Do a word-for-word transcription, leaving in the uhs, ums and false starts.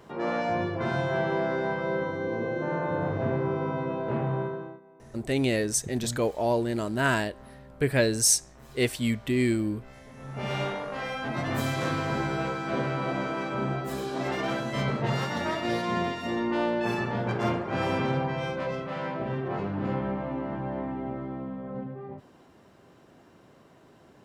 Thing is, and just go all in on that, because if you do